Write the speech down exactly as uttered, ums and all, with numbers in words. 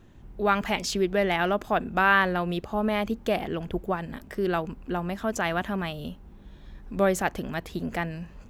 วางแผนชีวิตไว้แล้วเราผ่อนบ้านเรามีพ่อแม่ที่แก่ลงทุกวันอะคือเราเราไม่เข้าใจว่าทำไมบริษัทถึงมาทิ้งกัน